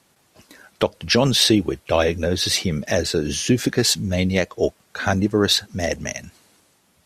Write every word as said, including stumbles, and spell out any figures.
Doctor John Seward diagnoses him as a zoophagous maniac or carnivorous madman.